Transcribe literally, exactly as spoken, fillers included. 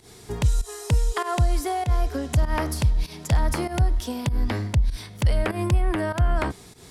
I wish that I could touch, touch you again, feeling in love.